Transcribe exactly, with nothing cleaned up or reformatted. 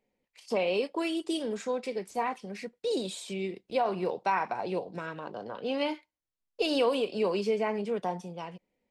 谁规定说这个家庭是必须要有爸爸有妈妈的呢？因为也有也有一些家庭就是单亲家庭。